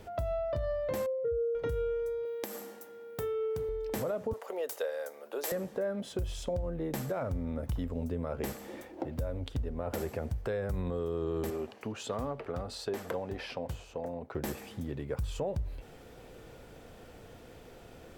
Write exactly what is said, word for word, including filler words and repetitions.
Voilà pour le premier thème. Deuxième thème, ce sont les dames qui vont démarrer. Les dames qui démarrent avec un thème euh, tout simple, hein, c'est dans les chansons que les filles et les garçons